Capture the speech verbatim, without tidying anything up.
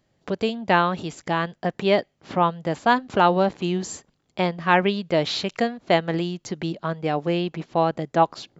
putting down his gun, appeared from the sunflower fields and hurried the shaken family to be on their way before the dogs